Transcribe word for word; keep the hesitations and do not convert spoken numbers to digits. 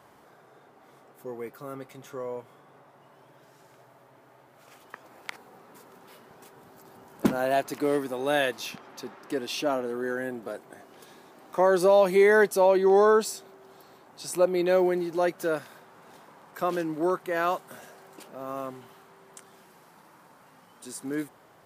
four-way climate control. And I'd have to go over the ledge to get a shot of the rear end, but car's all here, it's all yours. Just let me know when you'd like to come and work out. Um, just move